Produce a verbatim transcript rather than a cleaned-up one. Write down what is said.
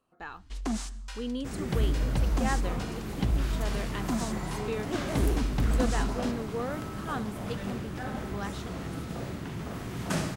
Bow. We need to wait together to keep each other at home spiritually, so that when the word comes, it can become flesh in us.